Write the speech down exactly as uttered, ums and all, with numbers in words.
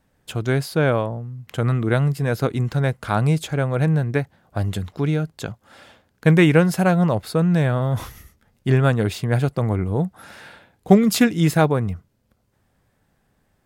저도 했어요. 저는 노량진에서 인터넷 강의 촬영을 했는데 완전 꿀이었죠. 근데 이런 사랑은 없었네요. 일만 열심히 하셨던 걸로. 공칠이사 번님.